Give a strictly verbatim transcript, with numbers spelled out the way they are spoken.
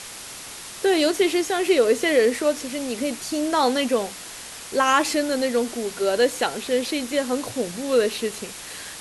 对，尤其是像是有一些人说，其实你可以听到那种拉伸的那种骨骼的响声，是一件很恐怖的事情。